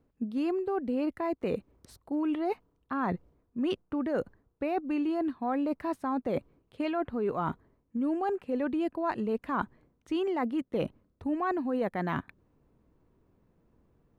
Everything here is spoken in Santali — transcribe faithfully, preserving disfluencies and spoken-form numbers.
ᱜᱮᱢ ᱫᱚ ᱰᱷᱮᱨᱠᱟᱭᱛᱮ ᱥᱠᱩᱞ ᱨᱮ ᱟᱨ ᱢᱤᱫ ᱴᱩᱰᱟᱹᱜ ᱯᱮ ᱵᱤᱞᱤᱭᱚᱱ ᱦᱚᱲᱞᱮᱠᱷᱟ ᱥᱟᱣᱛᱮ ᱠᱷᱮᱞᱚᱸᱰ ᱦᱳᱭᱳᱜᱼᱟ ᱾ ᱧᱩᱢᱟᱱ ᱠᱷᱮᱞᱳᱰᱤᱭᱟᱹ ᱠᱚᱣᱟᱜ ᱞᱮᱠᱷᱟ ᱪᱤᱱ ᱞᱟᱹᱜᱤᱫ ᱛᱮ ᱛᱷᱩᱢᱟᱱ ᱦᱳᱭ ᱟᱠᱟᱱᱟ ᱾